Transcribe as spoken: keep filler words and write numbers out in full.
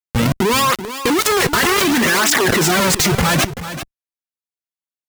Well, I didn't even ask her because I was too prideful.